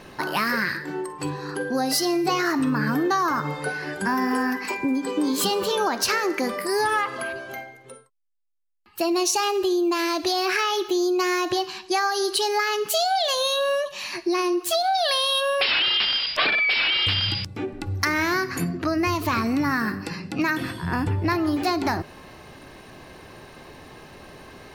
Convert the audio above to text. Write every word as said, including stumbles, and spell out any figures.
呀，我现在很忙的，嗯，你你先听我唱个歌。在那山的那边，海的那边，有一群蓝精灵，蓝精灵。啊，不耐烦了，那嗯，那你再等。